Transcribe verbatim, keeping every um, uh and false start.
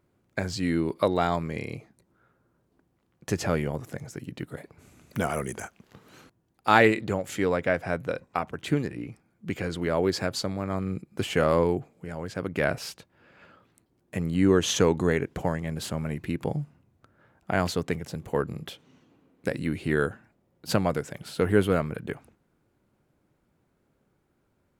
as you allow me to tell you all the things that you do great. No, I don't need that. I don't feel like I've had the opportunity because we always have someone on the show. We always have a guest. And you are so great at pouring into so many people. I also think it's important that you hear some other things. So here's what I'm going to do.